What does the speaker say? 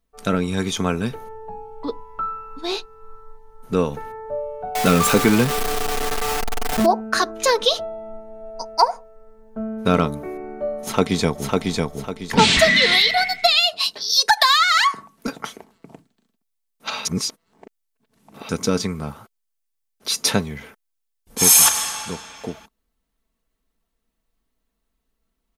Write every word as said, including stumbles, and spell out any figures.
나랑 이야기 좀 할래? 왜? 너 나랑 사귈래? 뭐? 갑자기? 어? 어? 나랑 사귀자고 사귀자고 사귀자고 갑자기 왜 이러는데? 이거 나! 진짜 짜증나. 지찬율 대주 너 꼭